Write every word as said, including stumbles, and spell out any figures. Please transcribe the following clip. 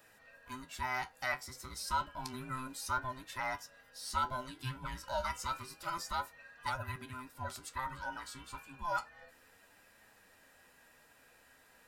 In the chat, access to the sub-only rooms, sub-only chats, sub-only giveaways, all that stuff. There's a ton of stuff that we're going to be doing for subscribers all next week, so if you want